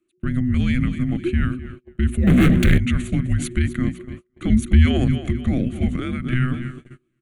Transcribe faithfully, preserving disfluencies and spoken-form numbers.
Bring a million of them up here before the danger flood we speak of comes beyond the Gulf of Anadir.